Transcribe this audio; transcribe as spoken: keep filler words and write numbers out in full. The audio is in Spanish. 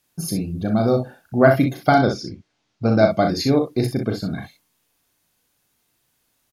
llamado Graphic Fantasy, donde apareció este personaje.